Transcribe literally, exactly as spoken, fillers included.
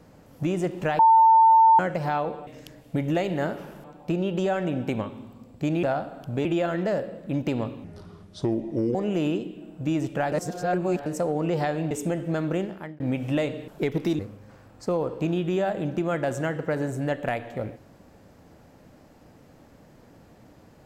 These trachytes do not have midline tinidia and intima. Tinidia, badia and intima. So only these trachytes are only having basement membrane and midline epithelium. So tinidia intima does not present in the tracheole.